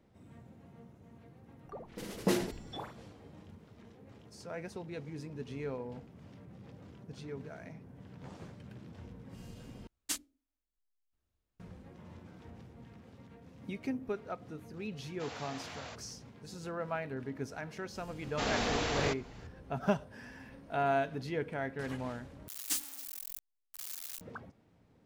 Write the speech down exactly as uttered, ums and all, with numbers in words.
So I guess we'll be abusing the Geo, the Geo guy. You can put up to three Geo constructs. This is a reminder because I'm sure some of you don't actually play uh, uh, the Geo character anymore.